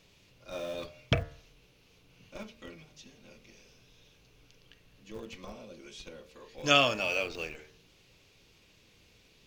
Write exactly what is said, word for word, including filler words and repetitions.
Uh, that's pretty much it, I guess. George Miley was there for a while. No, no, that was later.